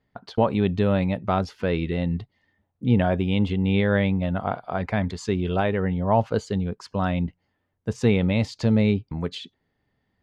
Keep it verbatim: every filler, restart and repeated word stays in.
what you were doing at BuzzFeed and, you know, the engineering. And I, I came to see you later in your office and you explained the C M S to me, which